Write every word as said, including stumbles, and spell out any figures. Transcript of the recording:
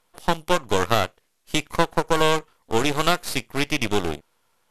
সম্পদ গঢ়াত শিক্ষকসকলৰ অৰিহণাক স্বীকৃতি দিবলৈ